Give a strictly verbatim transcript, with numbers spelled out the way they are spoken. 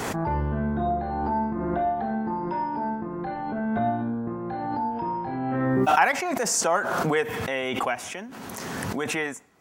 I'd actually like to start with a question, which is,